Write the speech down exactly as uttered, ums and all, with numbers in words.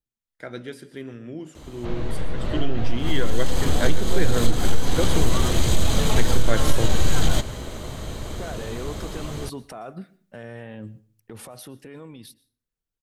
Cada dia você treina um músculo, você faz tudo num dia. Eu acho que é aí que eu tô errando, cara. Então, assim, como é que você faz isso? Cara, eu tô tendo resultado. é, eu faço treino misto.